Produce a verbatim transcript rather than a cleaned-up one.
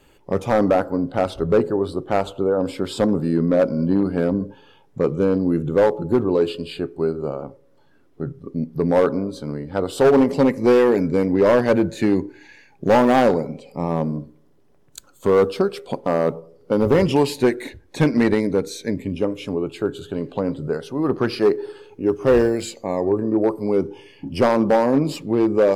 our time back when Pastor Baker was the pastor there. I'm sure some of you met and knew him, but then we've developed a good relationship with, uh, with the Martins, and we had a soul winning clinic there, and then we are headed to Long Island um, for a church, uh, an evangelistic tent meeting that's in conjunction with a church that's getting planted there. So we would appreciate your prayers. Uh, we're going to be working with John Barnes with uh,